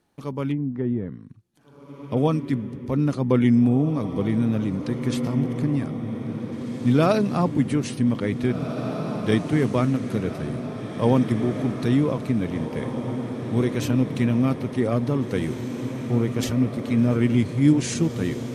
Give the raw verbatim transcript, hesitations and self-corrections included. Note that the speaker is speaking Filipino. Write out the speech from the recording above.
Nakabaling gayem. Awan ti pan nakabalin mo, agbalin na nalintay, kastamot kanya. Nila ang Apo Diyos ti makaitid, dahito yabanag kada tayo. Awan ti bukod tayo akin nalintay. Uri kasanot kinangato ti adal tayo. Uri kasanot ti kinarelihiyoso tayo.